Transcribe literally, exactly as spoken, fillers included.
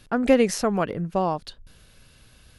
I'm getting somewhat involved.